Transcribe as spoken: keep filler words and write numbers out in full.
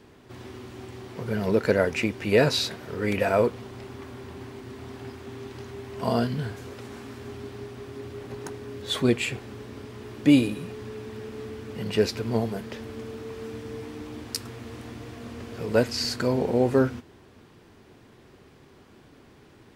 We're going to look at our G P S readout on switch B in just a moment. So let's go over